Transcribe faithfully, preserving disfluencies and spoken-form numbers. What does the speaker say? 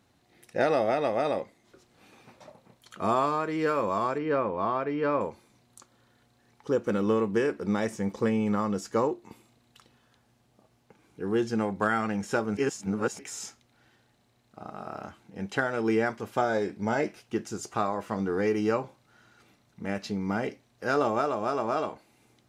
Hello, hello, hello. Audio, audio, audio. Clipping a little bit, but nice and clean on the scope. The original Browning seven six. Uh, internally amplified mic, gets its power from the radio. Matching mic. Hello, hello, hello, hello.